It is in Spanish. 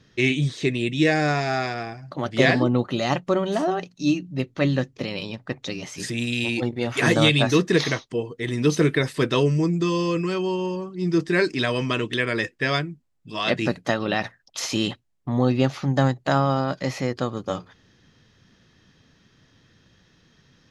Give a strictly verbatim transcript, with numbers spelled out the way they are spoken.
eh, ingeniería Como vial. termonuclear por un lado y después los trenes. Yo encuentro que sí. Sí, Muy bien ah, y fundado en está. Industrial Craft, po. El Industrial Craft fue todo un mundo nuevo industrial y la bomba nuclear al Esteban, Goti. Espectacular. Sí, muy bien fundamentado ese top dos.